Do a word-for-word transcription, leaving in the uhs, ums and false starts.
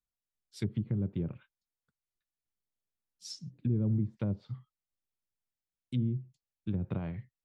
Se fija en la tierra, le da un vistazo y le atrae.